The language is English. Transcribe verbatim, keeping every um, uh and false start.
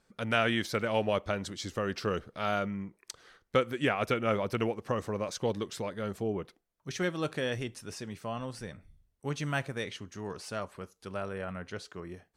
And now you've said it on my pens, which is very true. Um, but the, yeah, I don't know. I don't know what the profile of that squad looks like going forward. Well, should we have a look ahead to the semi-finals then? What do you make of the actual draw itself with Delali and O'Driscoll? You